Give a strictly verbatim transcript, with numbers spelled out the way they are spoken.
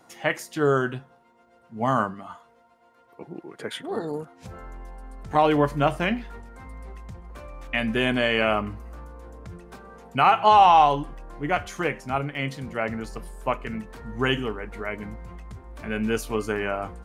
textured worm. Ooh, textured Ooh. worm. Probably worth nothing. And then a um. Not oh, we got tricked. Not an ancient dragon, just a fucking regular red dragon. And then this was a uh,